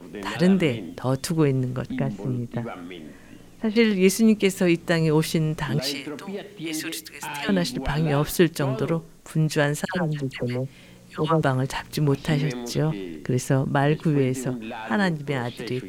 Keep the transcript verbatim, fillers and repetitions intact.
다른 데 더 두고 있는 것 같습니다. 사실 예수님께서 이 땅에 오신 당시에도 예수 그리스도께서 태어나실 방이 없을 정도로 분주한 사람들 때문에 요한방을 잡지 못하셨죠. 그래서 말구유에서 하나님의 아들이